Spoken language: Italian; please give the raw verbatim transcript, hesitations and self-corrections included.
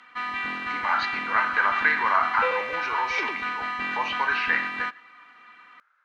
I maschi durante la fregola hanno muso rosso vivo, fosforescente.